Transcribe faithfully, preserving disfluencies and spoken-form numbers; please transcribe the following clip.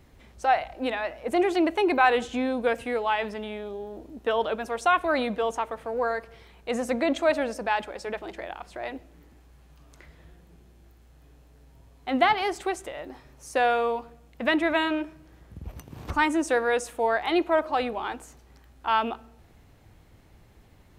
So, you know, it's interesting to think about as you go through your lives and you build open source software, you build software for work. Is this a good choice or is this a bad choice? There are definitely trade-offs, right? And that is Twisted. So event-driven clients and servers for any protocol you want. Um,